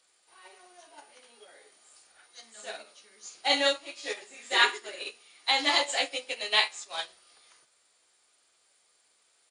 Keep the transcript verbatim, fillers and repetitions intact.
I don't know that many words. And no so, pictures. And no pictures, exactly. And that's, I think, in the next one.